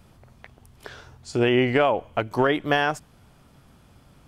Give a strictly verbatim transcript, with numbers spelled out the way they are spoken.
So there you go, a great mask.